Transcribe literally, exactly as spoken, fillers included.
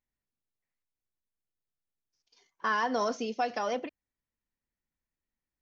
Ah, no, sí, Falcao de